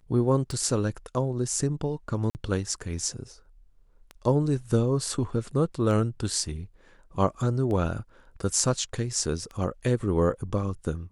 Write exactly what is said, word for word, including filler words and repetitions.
We want to select only simple commonplace cases. Only those who have not learned to see are unaware that such cases are everywhere about them.